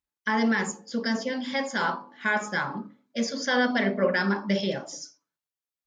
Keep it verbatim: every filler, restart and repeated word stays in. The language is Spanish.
Además, su canción "Heads Up, Hearts Down" es usada para el programa "The Hills".